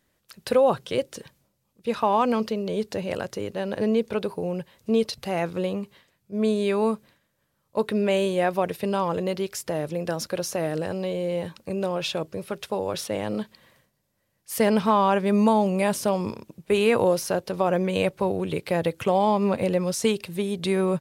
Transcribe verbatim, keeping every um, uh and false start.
tråkigt. Vi har någonting nytt hela tiden. En ny produktion, nytt tävling. Mio och Meja var det finalen i rikstävling Danskarusellen i, i Norrköping för två år sedan. Sen har vi många som ber oss att vara med på olika reklam eller musikvideo.